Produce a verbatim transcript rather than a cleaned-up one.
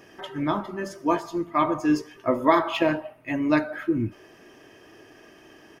to the mountainous western provinces of Racha and Lachoumi.